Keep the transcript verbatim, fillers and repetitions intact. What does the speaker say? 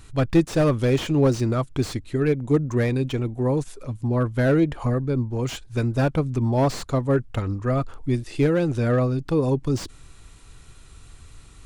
but its elevation was enough to secure it good drainage and a growth of more varied herb and bush than that of the moss-covered tundra, with here and there a little open space.